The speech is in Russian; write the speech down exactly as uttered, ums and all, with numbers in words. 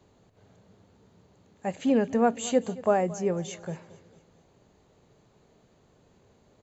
афина ты вообще тупая девочка